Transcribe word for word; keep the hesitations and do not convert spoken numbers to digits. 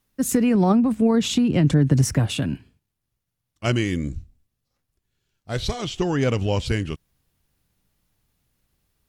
the city long before she entered the discussion. I mean, I saw a story out of Los Angeles.